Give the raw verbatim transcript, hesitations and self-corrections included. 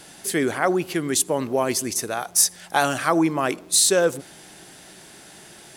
through how we can respond wisely to that and how we might serve